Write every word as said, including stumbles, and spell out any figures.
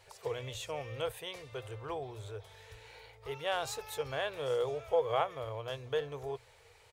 pour l'émission Nothing But The Blues. Eh bien, cette semaine, euh, au programme, on a une belle nouveauté.